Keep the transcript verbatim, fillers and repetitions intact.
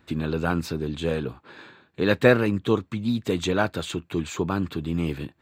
nella danza del gelo e la terra intorpidita e gelata sotto il suo manto di neve,